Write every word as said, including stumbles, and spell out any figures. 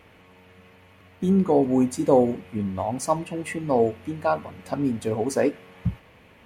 邊個會知道元朗深涌村路邊間雲吞麵最好食